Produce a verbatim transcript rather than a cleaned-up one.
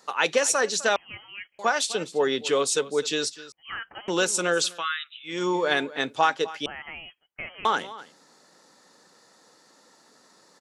I guess I just have a question for you, Joseph, which is, listeners find you and, and Pocket Piano online?